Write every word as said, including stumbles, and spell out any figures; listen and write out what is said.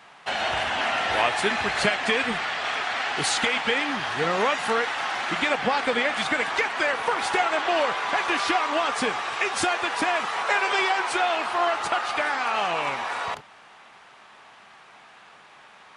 Watson protected, escaping, gonna run for it. You get a block on the edge, he's gonna get there, first down and more, and Deshaun Watson inside the ten, into the end zone for a touchdown.